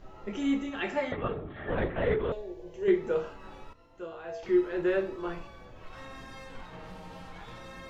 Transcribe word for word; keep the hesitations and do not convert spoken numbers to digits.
Okay, eating, I can't even, I can't even drink the, the ice cream, and then my